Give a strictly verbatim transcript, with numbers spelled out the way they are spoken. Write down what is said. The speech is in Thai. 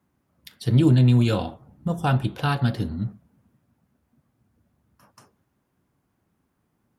ฉันอยู่ในนิวยอร์กเมื่อความผิดพลาดมาถึง